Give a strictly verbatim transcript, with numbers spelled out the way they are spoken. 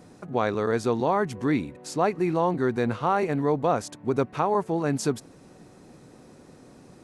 Rottweiler is a large breed, slightly longer than High and robust, with a powerful and substantial